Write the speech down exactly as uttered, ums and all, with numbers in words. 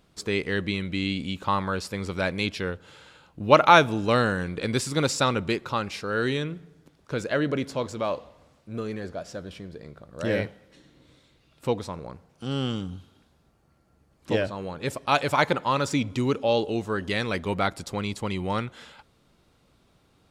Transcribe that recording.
estate, Airbnb, e-commerce, things of that nature. What I've learned, and this is going to sound a bit contrarian, because everybody talks about millionaires got seven streams of income, right? Yeah. Focus on one. Mm. Focus yeah. on one. If I, if I could honestly do it all over again, like go back to twenty twenty-one,